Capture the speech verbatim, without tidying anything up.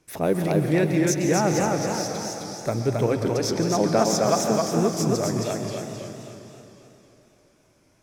Freiwilligen Wehrdienst ja sagst, dann bedeutet es genau das, Waffe zu nutzen, sage ich.